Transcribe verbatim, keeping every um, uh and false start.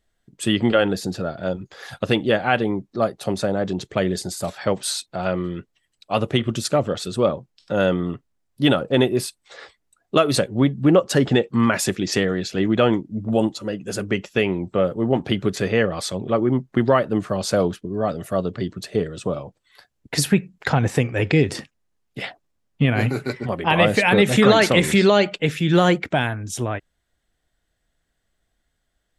So you can go and listen to that. Um, I think, yeah, adding, like Tom's saying, adding to playlists and stuff helps um, other people discover us as well. Um, you know, and it is, like we say, we, we're not taking it massively seriously. We don't want to make this a big thing, but we want people to hear our song. Like we we write them for ourselves, but we write them for other people to hear as well. Because we kind of think they're good. Yeah. You know, Might be biased, and if and if you like, songs. if you like, if you like bands like